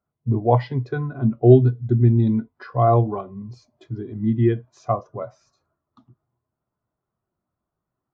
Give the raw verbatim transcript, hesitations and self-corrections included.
The Washington and Old Dominion Trail runs to the immediate southwest.